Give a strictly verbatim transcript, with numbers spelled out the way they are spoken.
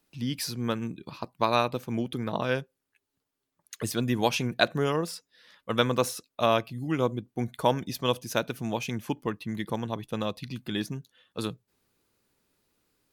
Leaks, also man hat, war da der Vermutung nahe, es werden die Washington Admirals, weil wenn man das äh, gegoogelt hat mit .com, ist man auf die Seite vom Washington Football Team gekommen, habe ich dann einen Artikel gelesen, also